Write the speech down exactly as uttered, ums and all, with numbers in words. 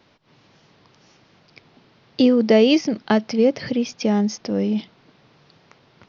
иудаизм ответ христианствои